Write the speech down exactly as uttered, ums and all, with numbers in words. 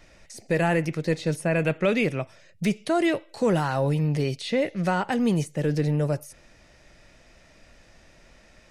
Sperare di poterci alzare ad applaudirlo. Vittorio Colao, invece, va al Ministero dell'Innovazione.